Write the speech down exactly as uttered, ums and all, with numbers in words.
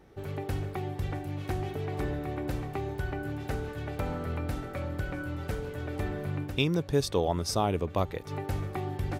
Aim the pistol on the side of a bucket.